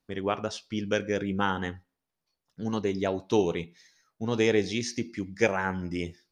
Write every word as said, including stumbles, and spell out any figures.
mi riguarda Spielberg rimane uno degli autori, uno dei registi più grandi